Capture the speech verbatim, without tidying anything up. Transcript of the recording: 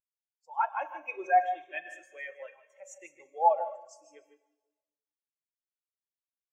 So I, I think it was actually Bendis' way of like testing the water to see if it